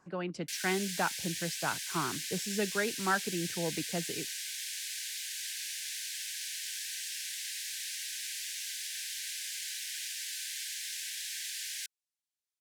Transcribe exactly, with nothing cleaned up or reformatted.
going to trends dot pinterest dot com. This is a great marketing tool because it